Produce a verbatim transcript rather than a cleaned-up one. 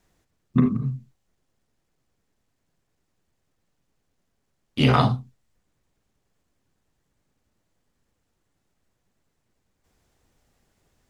Mhm. Ja,